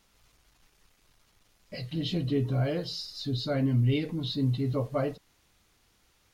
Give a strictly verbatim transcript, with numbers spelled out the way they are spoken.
Etliche Details zu seinem Leben sind jedoch weiter